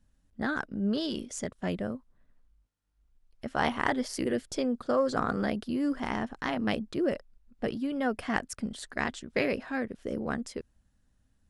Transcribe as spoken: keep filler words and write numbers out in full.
Not me, said Fido. If I had a suit of tin clothes on like you have, I might do it, but you know cats can scratch very hard if they want to.